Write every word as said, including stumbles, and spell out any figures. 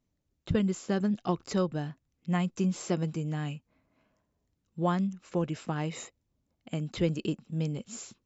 twenty-seventh October nineteen seventy-nine, one forty-five and twenty-eight minutes.